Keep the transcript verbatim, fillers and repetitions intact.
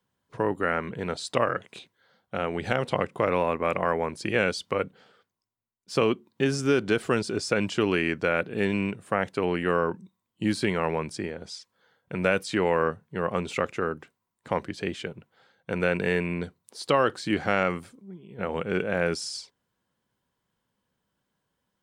program in a Stark. Uh, we have talked quite a lot about R one C S, but so is the difference essentially that in Fractal you're using R one C S and that's your your unstructured computation, and then in Starks you have, you know, as